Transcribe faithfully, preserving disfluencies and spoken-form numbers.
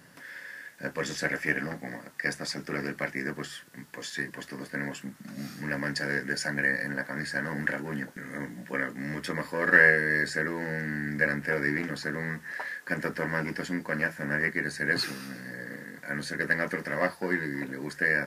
Eh, por eso se refiere, ¿no? Como que a estas alturas del partido, pues, pues sí, pues todos tenemos una mancha de, de sangre en la camisa, ¿no? Un rasguño. Bueno, mucho mejor eh, ser un delantero divino, ser un cantautor maldito es un coñazo, nadie quiere ser eso. Eh, a no ser que tenga otro trabajo y, y le guste